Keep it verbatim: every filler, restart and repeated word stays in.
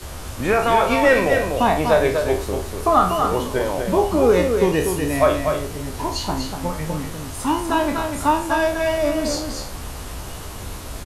石田さんは以前もインサイド Xbox そうなんですよ。僕えっとですね、確かにさんだいめかさんだいめ エムシー